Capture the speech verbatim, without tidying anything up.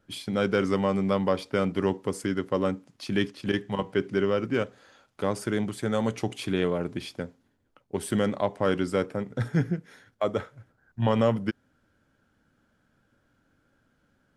Schneider zamanından başlayan Drogba'sıydı falan. Çilek çilek muhabbetleri vardı ya. Galatasaray'ın bu sene ama çok çileği vardı işte. Osimhen apayrı zaten. Ada Manav